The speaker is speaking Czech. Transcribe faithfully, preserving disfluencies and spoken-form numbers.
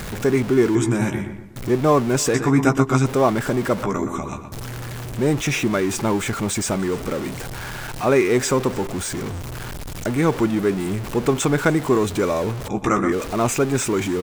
u kterých byly různé hry. Jednoho dne se jako tato kazetová mechanika porouchala. Nejen Češi mají snahu všechno si sami opravit, ale i Ek se o to pokusil. A k jeho podivení, po tom co mechaniku rozdělal, opravil a následně složil,